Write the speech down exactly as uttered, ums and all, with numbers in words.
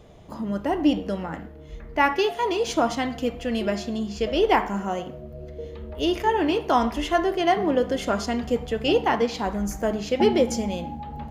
ক্ষমতা বিদ্যমান, তাকে এখানে শ্মশান ক্ষেত্র নিবাসিনী হিসেবেই দেখা হয়। এই কারণে তন্ত্র সাধকেরা মূলত শ্মশান ক্ষেত্রকেই তাদের সাধনস্থল হিসেবে বেছে নেন।